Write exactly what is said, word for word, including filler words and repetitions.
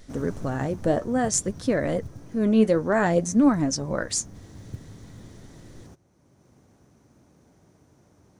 the reply, but less the curate, who neither rides nor has a horse.